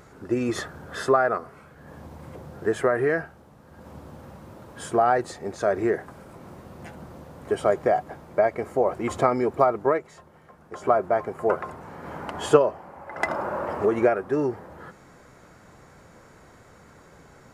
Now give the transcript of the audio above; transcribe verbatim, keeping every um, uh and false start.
these slide on. This right here slides inside here, just like that, back and forth. Each time you apply the brakes, it slides back and forth. So what you got to do